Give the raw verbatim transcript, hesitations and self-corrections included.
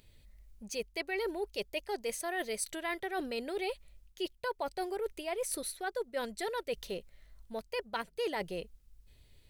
ଯେତେବେଳେ ମୁଁ କେତେକ ଦେଶର ରେଷ୍ଟୁରାଣ୍ଟର ମେନୁରେ କୀଟପତଙ୍ଗରୁ ତିଆରି ସୁସ୍ୱାଦୁ ବ୍ୟଞ୍ଜନ ଦେଖେ, ମୋତେ ବାନ୍ତି ଲାଗେ।